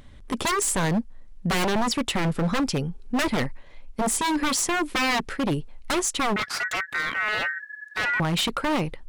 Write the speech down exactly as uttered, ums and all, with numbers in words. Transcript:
The king's son, then on his return from hunting, met her, and seeing her so very pretty, asked her why she cried.